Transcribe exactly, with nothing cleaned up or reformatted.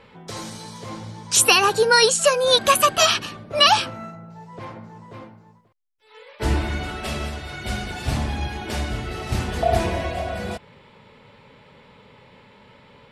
如月も一緒に行かせてね。